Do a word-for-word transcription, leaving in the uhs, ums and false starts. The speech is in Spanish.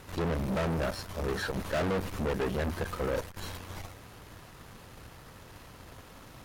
Tienen bandas horizontales de brillantes colores.